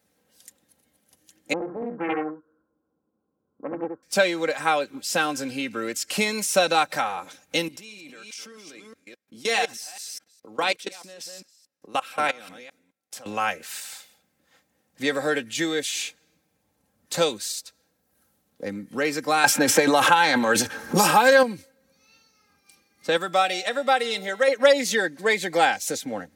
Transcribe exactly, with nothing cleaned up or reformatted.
In Hebrew, let me just tell you what it, how it sounds in Hebrew. It's kin sadaka, indeed or truly. Yes, righteousness, lahayim, to life. Have you ever heard a Jewish toast? They raise a glass and they say lahayim, or is it lahayim? So everybody, everybody in here, raise your raise your glass this morning.